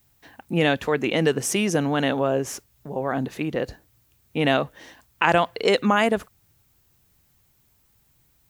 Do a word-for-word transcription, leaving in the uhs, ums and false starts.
you know, toward the end of the season when it was, well, we're undefeated. You know, I don't, it might have